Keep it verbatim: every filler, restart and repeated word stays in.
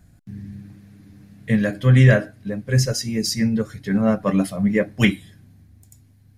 En la actualidad, la empresa sigue siendo gestionada por la familia Puig.